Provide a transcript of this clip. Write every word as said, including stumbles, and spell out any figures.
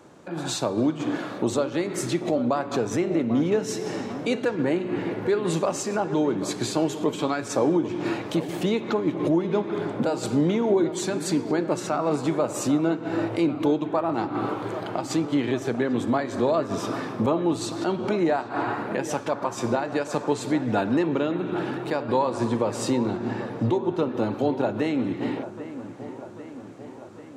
de saúde, os agentes de combate às endemias e também pelos vacinadores, que são os profissionais de saúde que ficam e cuidam das mil oitocentas e cinquenta salas de vacina em todo o Paraná. Assim que recebermos mais doses, vamos ampliar essa capacidade e essa possibilidade. Lembrando que a dose de vacina do Butantan contra a dengue